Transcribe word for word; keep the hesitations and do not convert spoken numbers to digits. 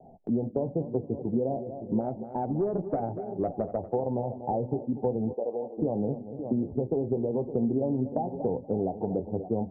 y entonces pues que estuviera más abierta la plataforma a ese tipo de intervenciones, y eso desde luego tendría un impacto en la conversación